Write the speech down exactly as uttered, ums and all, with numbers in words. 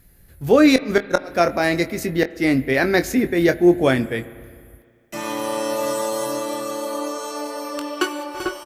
वही हम विड्रॉ कर पाएंगे किसी भी एक्सचेंज पे, एम एक्स सी पे या KuCoin पे।